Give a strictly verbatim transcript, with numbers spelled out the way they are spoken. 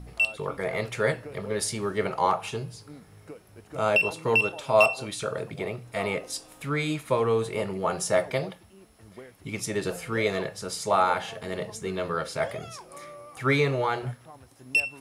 So we're going to enter it, and we're going to see we're given options. Uh, we'll scroll to the top, so we start right at the beginning, and it's three photos in one second. You can see there's a three, and then it's a slash, and then it's the number of seconds. Three in one,